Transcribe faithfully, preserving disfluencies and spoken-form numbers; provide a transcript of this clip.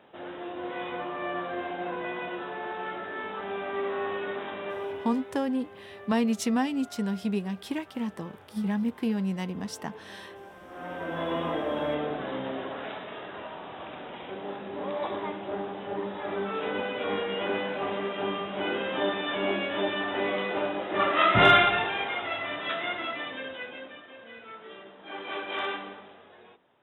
本当に毎日毎日の日々がキラキラときらめくようになりました。